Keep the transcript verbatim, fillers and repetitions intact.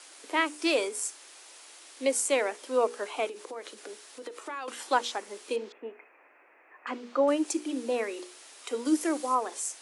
Fact is, Miss Sarah threw up her head importantly, with a proud flush on her thin cheeks. I'm going to be married to Luther Wallace.